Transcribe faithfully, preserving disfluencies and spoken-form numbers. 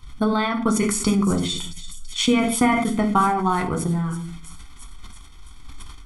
The lamp was extinguished. She had said that the firelight was enough.